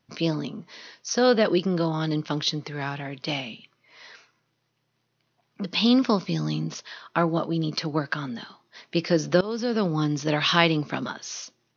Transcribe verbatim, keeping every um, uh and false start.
feeling so that we can go on and function throughout our day. The painful feelings are what we need to work on, though, because those are the ones that are hiding from us.